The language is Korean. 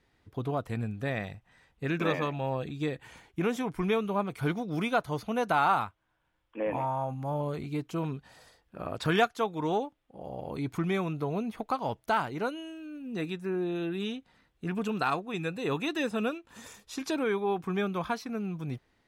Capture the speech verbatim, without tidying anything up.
보도가 되는데 예를 들어서 네. 뭐 이게 이런 식으로 불매운동하면 결국 우리가 더 손해다. 네. 어, 뭐 이게 좀 어, 전략적으로 어, 이 불매운동은 효과가 없다. 이런 얘기들이 일부 좀 나오고 있는데 여기에 대해서는 실제로 이거 불매운동 하시는 분이